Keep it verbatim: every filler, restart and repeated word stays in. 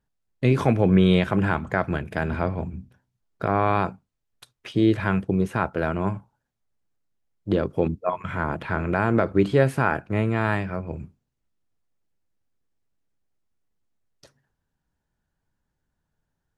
ไอ้ยของผมมีคำถามกลับเหมือนกันครับผมก็พี่ทางภูมิศาสตร์ไปแล้วเนาะเดี๋ยวผมลองหาทางด้านแบบวิทยาศาสตร์ง่ายๆครับผม